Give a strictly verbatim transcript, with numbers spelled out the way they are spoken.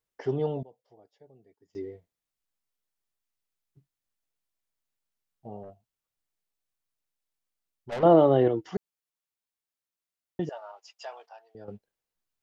금융 버프가 최곤데 그지? 어. 너나 나나 이런 풀이잖아. 직장을 다니면